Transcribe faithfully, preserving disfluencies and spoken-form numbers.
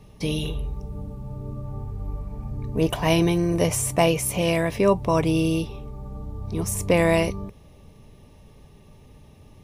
D. Reclaiming this space here of your body, your spirit,